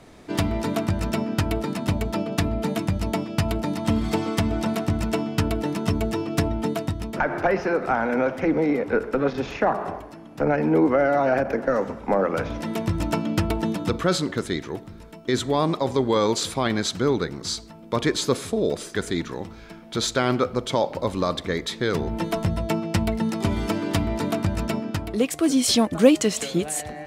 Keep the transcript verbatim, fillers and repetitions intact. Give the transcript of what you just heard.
I placed it on, and it gave me, it was a shock. And I knew where I had to go, more or less. The present cathedral is one of the world's finest buildings, but it's the fourth cathedral to stand at the top of Ludgate Hill. L'exposition Greatest Hits